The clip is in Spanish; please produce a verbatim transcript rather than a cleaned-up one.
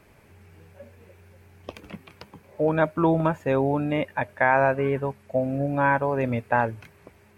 Una pluma se une a cada dedo con un aro de metal.